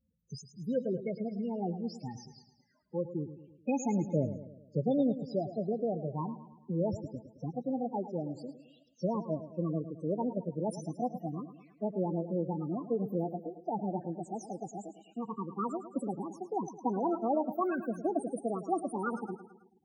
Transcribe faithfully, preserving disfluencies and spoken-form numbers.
Στις δύο τελευταίες μέρες μια αλλαγή στάσης. Ότι πέσανε τώρα. Και δεν είναι τυχαίο αυτό, διότι ο Ερντογάν πιέστηκε και από την Ευρωπαϊκή Ένωση και από την Αμερική. Και είδαμε και τη δηλώση για πρώτη φορά ότι οι Γερμανοί, που είναι φιλότατοι και έχουν διαφορετικές θέσεις, πολιτικές θέσεις, να καταδικάζουν τις συμπεριφορές της Τουρκίας. Και να λένε ότι όλο το θέμα αμφισβήτηση της κυριαρχίας της Ελλάδας